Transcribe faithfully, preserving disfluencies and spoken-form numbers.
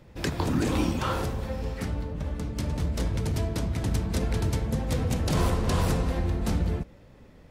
Peculería.